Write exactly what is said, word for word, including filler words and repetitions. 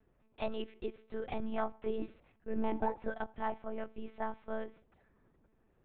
And if it's to any of these, remember to apply for your visa first.